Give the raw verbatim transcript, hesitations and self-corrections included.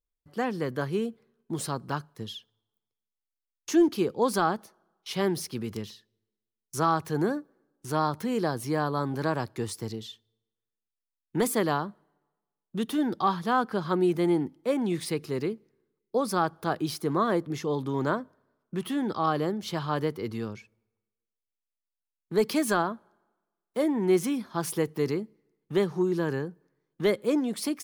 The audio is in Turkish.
ayetlerle dahi musaddaktır. Çünkü o zat şems gibidir. Zatını zatıyla ziyalandırarak gösterir. Mesela bütün ahlak-ı hamidenin en yüksekleri o zatta içtima etmiş olduğuna bütün alem şehadet ediyor. Ve keza en nezih hasletleri ve huyları ve en yüksek